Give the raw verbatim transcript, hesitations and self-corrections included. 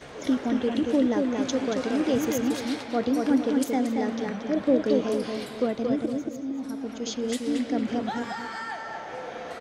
Three point eighty four lakh था, जो quarterly basis में fourteen point eighty seven lakh lakh पर हो गई है। क्वार्टरली बेसिस में यहाँ पर जो शेयर की इनकम है